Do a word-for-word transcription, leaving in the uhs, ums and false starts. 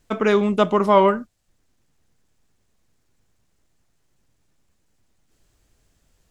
La pregunta, por favor.